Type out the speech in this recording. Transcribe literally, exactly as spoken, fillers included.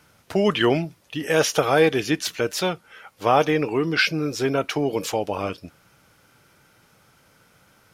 Podium, die erste Reihe der Sitzplätze, war den römischen Senatoren vorbehalten.